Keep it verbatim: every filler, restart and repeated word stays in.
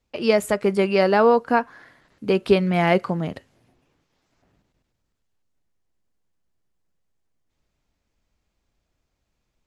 y hasta que llegué a la boca de quien me ha de comer.